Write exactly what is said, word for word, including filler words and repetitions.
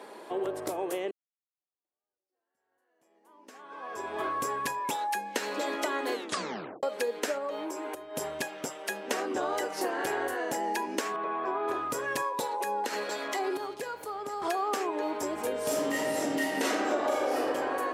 What's going on? Just find a door of the door one more time. Ain't no cure for the hope, it's a